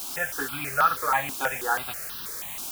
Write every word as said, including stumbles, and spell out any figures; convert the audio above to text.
Sydd blino'r blaid yr iaith.